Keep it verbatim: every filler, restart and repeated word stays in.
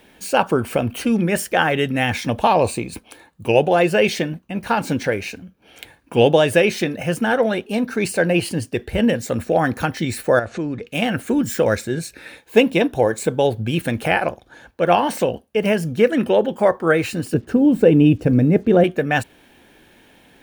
suffered from two misguided national policies, globalization and concentration. Globalization has not only increased our nation's dependence on foreign countries for our food and food sources, think imports of both beef and cattle, but also it has given global corporations the tools they need to manipulate domestic